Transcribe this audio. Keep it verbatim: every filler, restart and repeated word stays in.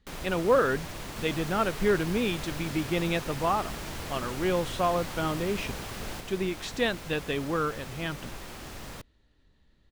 In a word, they did not appear to me to be beginning at the bottom, on a real solid foundation, to the extent that they were at Hampton.